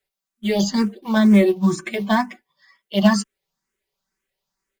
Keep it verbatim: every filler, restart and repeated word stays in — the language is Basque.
Josep Manel Busquetak eraso